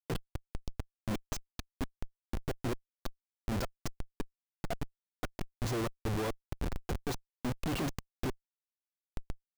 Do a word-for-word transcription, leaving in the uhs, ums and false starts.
around the world.